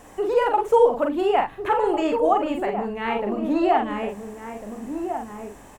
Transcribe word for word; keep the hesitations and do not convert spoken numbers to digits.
เฮี้ยต้องสู้กับคนเฮี้ยถ้ามึงดีกูก็ดีใส่มึงไงแต่มึงเฮี้ยไงมึงไงแต่มึงเฮี้ยไง